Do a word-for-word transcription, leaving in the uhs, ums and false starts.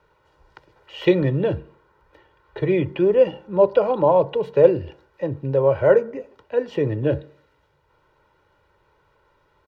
Syngende. Kryturet måtte ha mat og stell, enten det var helg eller syngende.